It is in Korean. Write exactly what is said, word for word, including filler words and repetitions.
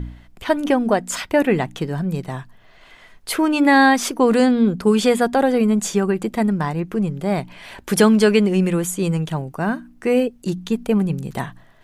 편견과 차별을 낳기도 합니다. 촌이나 시골은 도시에서 떨어져 있는 지역을 뜻하는 말일 뿐인데 부정적인 의미로 쓰이는 경우가 꽤 있기 때문입니다.